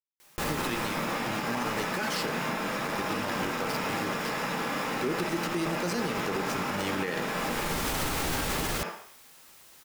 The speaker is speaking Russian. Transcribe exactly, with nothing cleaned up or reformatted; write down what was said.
утренней манной каши, ты думал, прекрасно живешь, то это для тебя и наказанием-то, в общем-то, не является.